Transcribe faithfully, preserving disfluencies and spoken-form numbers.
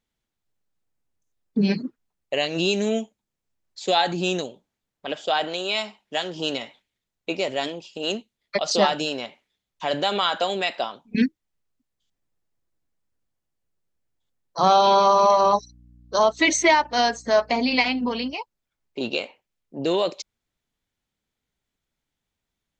हम्म। रंगीन हूं, स्वादहीन हूं। मतलब स्वाद नहीं है, रंगहीन है। ठीक है, रंगहीन और अच्छा। स्वादहीन है। हरदम आता हूं मैं काम। हम्म। अ, अ, फिर से आप अ, स- पहली लाइन बोलेंगे? ठीक है, दो अक्षर